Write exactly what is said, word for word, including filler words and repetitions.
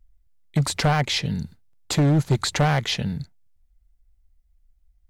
extraction, tooth extraction.